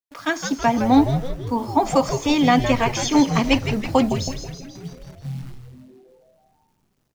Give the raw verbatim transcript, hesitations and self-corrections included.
principalement pour renforcer l'interaction avec le produit.